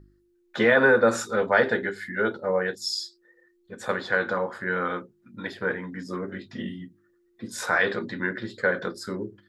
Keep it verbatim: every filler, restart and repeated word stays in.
gerne das äh, weitergeführt, aber jetzt, jetzt habe ich halt auch für nicht mehr irgendwie so wirklich die, die Zeit und die Möglichkeit dazu.